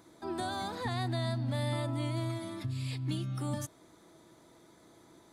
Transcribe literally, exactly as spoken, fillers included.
너 하나만을 믿고